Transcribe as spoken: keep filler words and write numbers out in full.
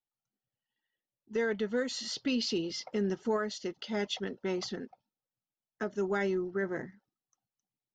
There are diverse species in the forested catchment basin of the Waiau River.